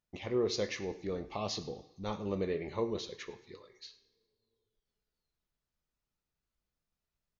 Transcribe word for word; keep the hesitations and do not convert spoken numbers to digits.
heterosexual feeling possible, not eliminating homosexual feelings.